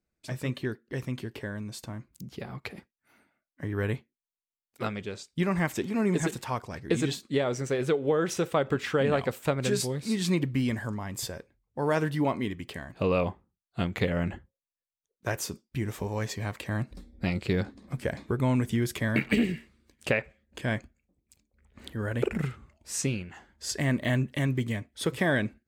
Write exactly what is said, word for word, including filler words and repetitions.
Something. I think you're I think you're Karen this time. Yeah, okay. Are you ready? Let me just... You don't have to... You don't even is have it, to talk like her. Is you it, just, yeah, I was going to say, is it worse if I portray no, like a feminine just, voice? You just need to be in her mindset. Or rather, do you want me to be Karen? Hello, I'm Karen. That's a beautiful voice you have, Karen. Thank you. Okay, we're going with you as Karen. Okay. Okay. You ready? Scene. And, and, and begin. So, Karen,